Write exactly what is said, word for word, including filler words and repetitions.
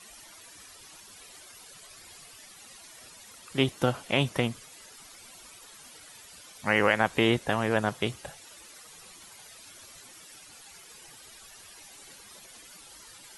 Listo, Einstein. Muy buena pista, muy buena pista.